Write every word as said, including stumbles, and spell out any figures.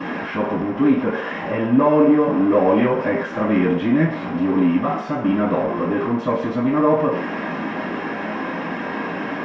shop punto it, è l'olio, l'olio extravergine di oliva Sabina D O P, del consorzio Sabina D O P.